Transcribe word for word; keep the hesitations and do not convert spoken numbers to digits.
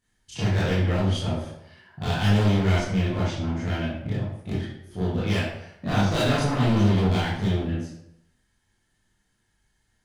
check out any of your other stuff. Uh, I know you were asking me a question. I'm trying to, you know, give full, but yeah, yeah. So that's what I usually go back to, and it's